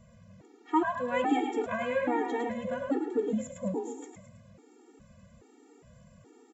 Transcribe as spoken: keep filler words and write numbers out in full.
How do I get to Ayer Raja neighborhood police post?